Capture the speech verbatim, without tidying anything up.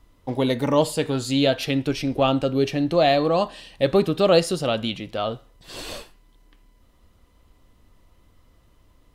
con quelle grosse così a centocinquanta duecento euro, e poi tutto il resto sarà digital.